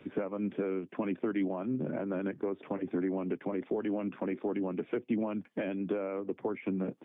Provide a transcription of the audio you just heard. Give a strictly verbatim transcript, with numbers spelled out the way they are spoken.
seven to twenty thirty-one, and then it goes twenty thirty-one to twenty forty-one, twenty forty-one to fifty-one, and uh, the portion that